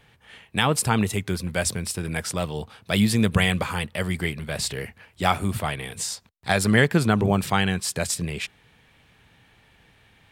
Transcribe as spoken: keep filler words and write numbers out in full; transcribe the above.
Now it's time to take those investments to the next level by using the brand behind every great investor, Yahoo Finance. As America's number one finance destination,